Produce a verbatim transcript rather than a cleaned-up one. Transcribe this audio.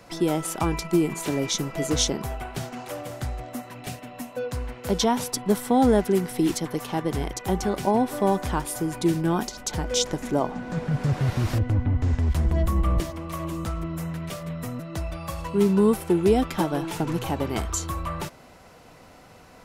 P S onto the installation position. Adjust the four leveling feet of the cabinet until all four casters do not touch the floor. Remove the rear cover from the cabinet.